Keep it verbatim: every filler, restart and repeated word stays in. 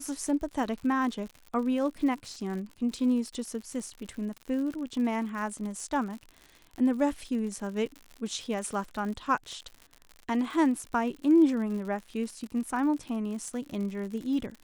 of sympathetic magic, a real connection continues to subsist between the food which a man has in his stomach and the refuse of it which he has left untouched, and hence by injuring the refuse you can simultaneously injure the eater.